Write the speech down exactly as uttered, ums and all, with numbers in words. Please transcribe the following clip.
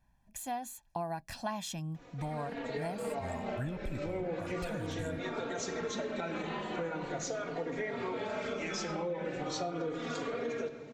Access or a clashing board with real people que hace que los alcaldes puedan casar, por ejemplo, y de ese modo reforzando